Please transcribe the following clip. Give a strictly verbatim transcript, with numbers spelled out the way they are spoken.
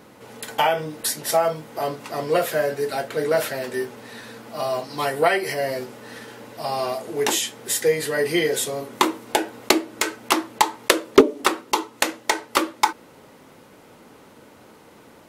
I'm since I'm I'm, I'm left-handed. I play left-handed. Uh, my right hand, uh, which stays right here, so